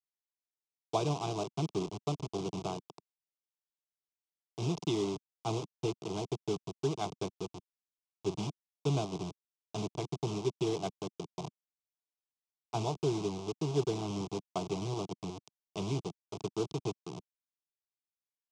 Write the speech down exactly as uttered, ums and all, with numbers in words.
Why don't I like country and some people live in diamonds? In this series, I want to take and rank the scope of three aspects of it: the beat, the melody, and the technical music theory aspects of song. I'm also reading This Is Your Brain on Music by Daniel Levitin and Music, A Subversive History.